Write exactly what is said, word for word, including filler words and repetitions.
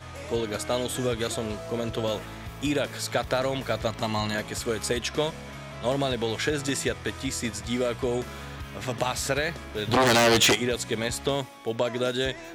kolega Stano Suvák, ja som komentoval Irak s Katarom, Katar tam mal nejaké svoje céčko. Normálne bolo šesťdesiatpäť tisíc divákov v Basre, to je druhé najväčšie iracké mesto po Bagdade.